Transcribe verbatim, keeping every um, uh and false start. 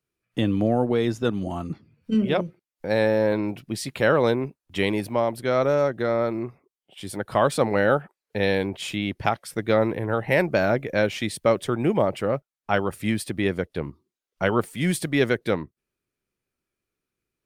in more ways than one. Mm-hmm. Yep. And we see Carolyn. Janie's mom's got a gun. She's in a car somewhere, and she packs the gun in her handbag as she spouts her new mantra, I refuse to be a victim. I refuse to be a victim.